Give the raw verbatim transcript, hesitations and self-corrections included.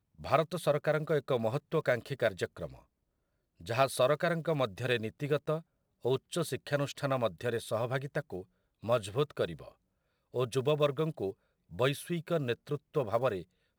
ଭାରତ ସରକାରଙ୍କ ଏକ ମହତ୍ତ୍ୱକାଂକ୍ଷୀ କାର୍ଯ୍ୟକ୍ରମ, ଯାହା ସରକାରଙ୍କ ମଧ୍ୟରେ ନୀତିଗତ ଓ ଉଚ୍ଚ ଶିକ୍ଷାନୁଷ୍ଠାନ ମଧ୍ୟରେ ସହଭାଗିତାକୁ ମଜଭୁତ କରିବ ଓ ଯୁବବର୍ଗଙ୍କୁ ବୈଶ୍ୱିକ ନେତୃତ୍ୱ ଭାବରେ